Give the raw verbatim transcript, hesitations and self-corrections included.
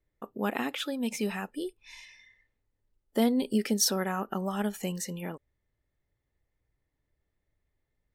what actually makes you happy, then you can sort out a lot of things in your life.